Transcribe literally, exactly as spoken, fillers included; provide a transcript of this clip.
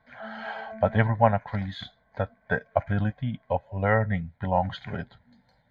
But everyone agrees that the ability of learning belongs to it.